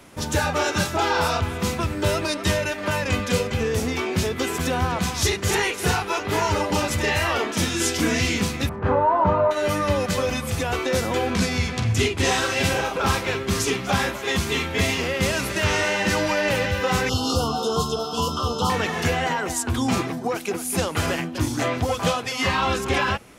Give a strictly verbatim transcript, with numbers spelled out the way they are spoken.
Stop at the pub, but Mum and Dad are fighting, don't they ever stop? She takes off her coat and walks down to the street. It's cold on the road, but it's got that homemade. Deep down in her pocket, she finds fifty p. Hands down and way, funny young girl to me. I'm gonna get out of school and work in some factory. Work on the hours, got